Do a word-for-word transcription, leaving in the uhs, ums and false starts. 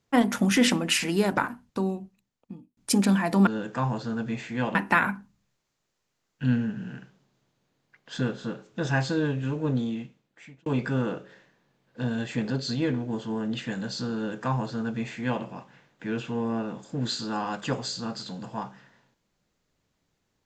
看从事什么职业吧，都嗯竞争还都蛮呃，刚好是那边需要的。蛮大。嗯，是是，那才是如果你去做一个呃选择职业，如果说你选的是刚好是那边需要的话，比如说护士啊、教师啊这种的话，